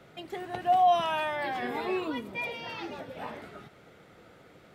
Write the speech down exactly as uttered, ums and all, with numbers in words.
To the door.